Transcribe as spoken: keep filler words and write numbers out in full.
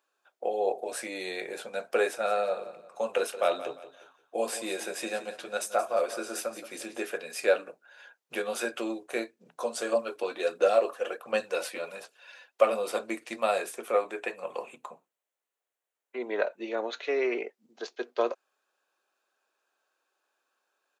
o, o si es una empresa con respaldo, o si es sencillamente una estafa. A veces es tan difícil diferenciarlo. Yo no sé tú qué consejos me podrías dar o qué recomendaciones para no ser víctima de este fraude tecnológico. Y mira, digamos que respecto a